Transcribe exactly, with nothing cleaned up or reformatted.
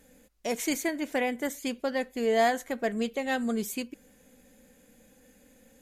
Existen diferentes tipos de actividades que permiten al municipio